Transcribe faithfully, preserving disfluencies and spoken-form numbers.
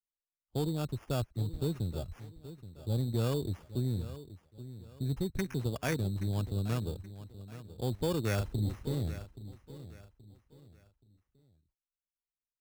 Holding on to stuff imprisons us. Letting go is freeing. You can take pictures of items you want to remember. Old photographs can be scanned.